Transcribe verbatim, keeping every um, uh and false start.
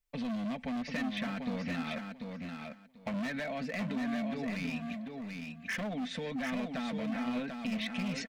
Azon a napon a Szent Sátornál. A neve az Edom Doeg. Saul szolgálatában áll, és kész